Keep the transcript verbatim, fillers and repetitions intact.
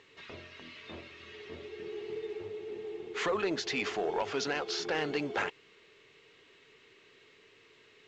Frolings T four offers an outstanding pack.